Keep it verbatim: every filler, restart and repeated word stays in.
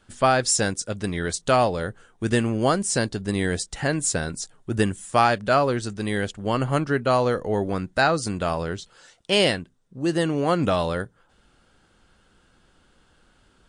five cents of the nearest dollar, within one cent of the nearest ten cents, within five dollars of the nearest one hundred dollars or one thousand dollars, and within one dollar.